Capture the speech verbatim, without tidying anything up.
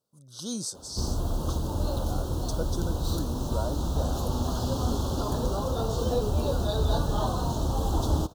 Jesus. I'm touching a tree right now.